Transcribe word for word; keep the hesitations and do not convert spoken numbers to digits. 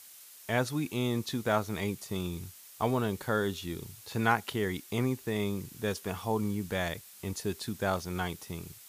As we end two thousand eighteen, I want to encourage you to not carry anything that's been holding you back into two thousand nineteen.